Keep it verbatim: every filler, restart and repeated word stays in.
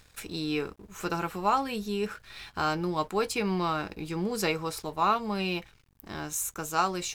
і фотографували їх. Ну, а потім йому, за його словами, сказали, що